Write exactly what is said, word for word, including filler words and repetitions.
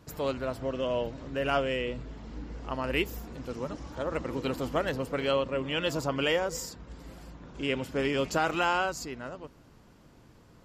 Todo el transbordo del AVE a Madrid, entonces bueno, claro, repercute en nuestros planes. Hemos perdido reuniones, asambleas y hemos pedido charlas y nada, pues